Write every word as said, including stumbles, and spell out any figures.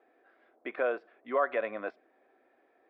Because you are getting in this